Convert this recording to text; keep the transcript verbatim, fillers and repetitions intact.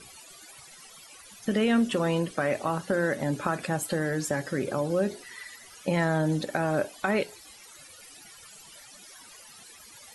Today I'm joined by author and podcaster Zachary Elwood, and uh, I